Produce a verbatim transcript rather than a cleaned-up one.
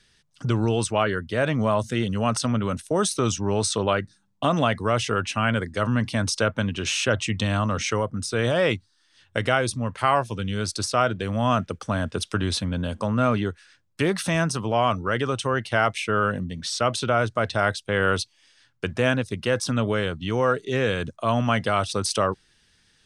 the rules while you're getting wealthy, and you want someone to enforce those rules. So like, unlike Russia or China, the government can't step in and just shut you down or show up and say, hey, a guy who's more powerful than you has decided they want the plant that's producing the nickel. No, you're big fans of law and regulatory capture and being subsidized by taxpayers. But then if it gets in the way of your id, oh my gosh, let's start